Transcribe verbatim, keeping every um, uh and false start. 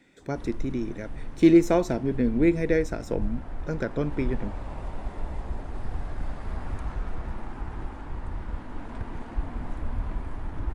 สุขภาพจิตที่ดีนะครับคีรีเซล สามจุดหนึ่ง วิ่งให้ได้สะสมตั้งแต่ต้นปีจนถึง